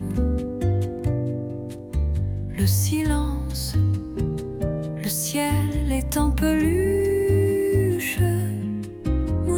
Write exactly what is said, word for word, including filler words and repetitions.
Le silence, le ciel est en peluche.